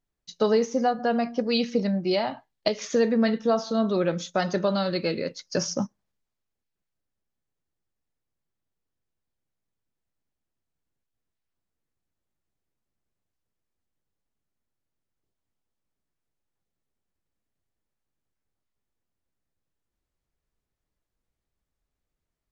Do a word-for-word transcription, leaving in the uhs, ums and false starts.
Dolayısıyla demek ki bu iyi film diye ekstra bir manipülasyona da uğramış. Bence bana öyle geliyor açıkçası.